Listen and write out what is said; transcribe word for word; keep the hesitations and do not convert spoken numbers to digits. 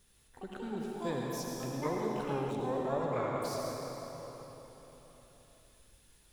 Quickly with fins and rolling curves or aromatics.